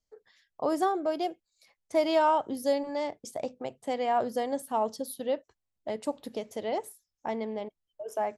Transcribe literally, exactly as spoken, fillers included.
O yüzden böyle tereyağı üzerine, işte ekmek tereyağı üzerine salça sürüp e, çok tüketiriz. Annemlerin özellikle